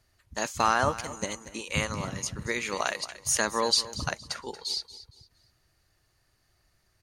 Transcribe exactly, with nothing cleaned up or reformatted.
That file can then be analyzed or visualized with several supplied tools.